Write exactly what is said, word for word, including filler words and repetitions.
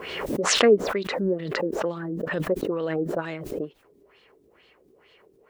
The space returned to its lines of habitual anxiety.